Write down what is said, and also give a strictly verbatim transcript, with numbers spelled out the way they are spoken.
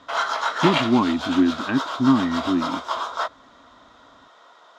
Get white with X nine, please.